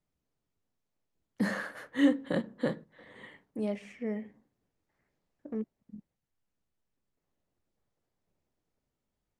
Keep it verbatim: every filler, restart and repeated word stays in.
也是，嗯